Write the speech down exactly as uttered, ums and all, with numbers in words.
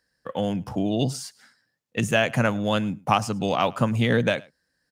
own pools. Is that kind of one possible outcome here that